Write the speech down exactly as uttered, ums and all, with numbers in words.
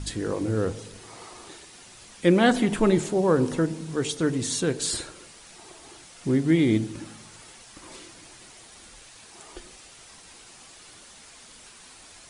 here on earth. In Matthew twenty-four and thirty, verse thirty-six, we read,